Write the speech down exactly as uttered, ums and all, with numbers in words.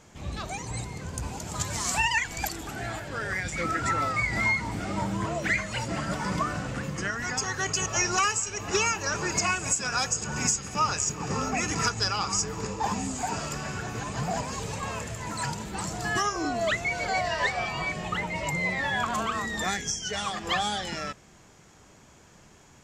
Operator has no control. There we go. They lost it again. Every time it's that extra piece of fuzz. We need to cut that off, Sue. Boom! Nice job, Ryan.